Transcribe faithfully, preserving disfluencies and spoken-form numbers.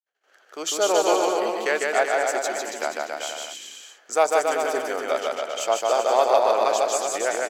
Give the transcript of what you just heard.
Kılıçdaroğlu ilk kez erken seçim ilan etmiş. Zaten yönetemiyorlar. Şartlar daha da ağırlaşmasın diye